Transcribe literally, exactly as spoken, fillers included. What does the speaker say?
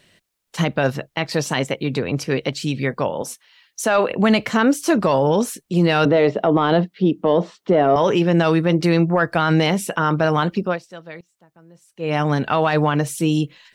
type of exercise that you're doing to achieve your goals. So when it comes to goals, you know, there's a lot of people still, even though we've been doing work on this, um, but a lot of people are still very stuck on the scale and, oh, I want to see